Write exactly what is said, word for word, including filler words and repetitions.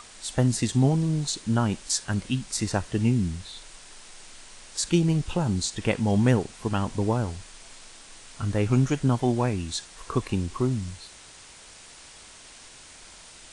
spends his mornings, nights, and eats his afternoons, scheming plans to get more milk from out the well, and a hundred novel ways of cooking prunes.